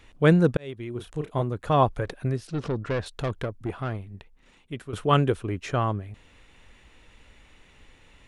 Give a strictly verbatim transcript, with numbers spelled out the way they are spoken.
When the baby was put on the carpet and its little dress tucked up behind, it was wonderfully charming.